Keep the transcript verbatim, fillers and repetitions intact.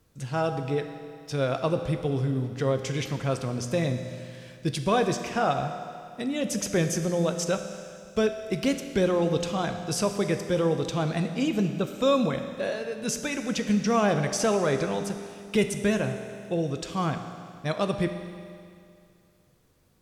It's hard to get uh, other people who drive traditional cars to understand that you buy this car, and yeah, it's expensive and all that stuff, but it gets better all the time. The software gets better all the time, and even the firmware, uh, the speed at which it can drive and accelerate and all that stuff, gets better all the time. Now, other people...